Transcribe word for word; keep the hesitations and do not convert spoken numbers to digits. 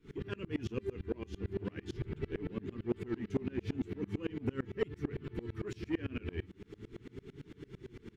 enemies of the cross of Christ. Today, one hundred thirty-two nations proclaim their hatred for Christianity.